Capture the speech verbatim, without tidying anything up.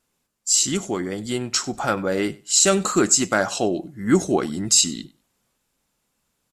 起火原因初判为香客祭拜后余火引起。